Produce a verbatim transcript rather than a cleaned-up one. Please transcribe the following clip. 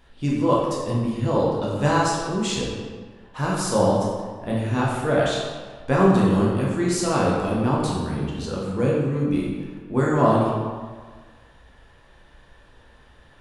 He looked, and beheld a vast ocean, half salt and half fresh, bounded on every side by mountain ranges of red ruby, whereon